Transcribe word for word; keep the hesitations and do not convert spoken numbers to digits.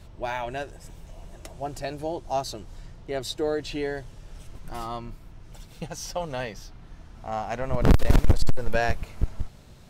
Wow, another one ten volt, awesome. You have storage here. Um, yeah, so nice. Uh, I don't know what to say. I'm gonna sit in the back.